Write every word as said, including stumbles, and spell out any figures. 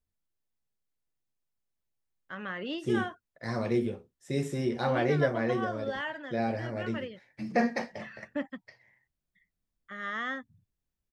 ¿Amarillo? Sí, es amarillo. Sí, sí, Mira, amarillo, me pones amarillo, a amarillo. dudar, Claro, es necesito que sea amarillo. amarillo. Ah.